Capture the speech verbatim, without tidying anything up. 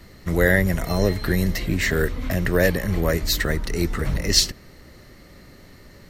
Wearing an olive green t-shirt and red and white striped apron is